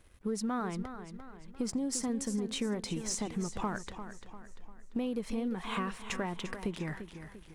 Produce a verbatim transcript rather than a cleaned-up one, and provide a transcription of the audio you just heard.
It was mine. His new sense of maturity set him apart, made of him a half-tragic figure.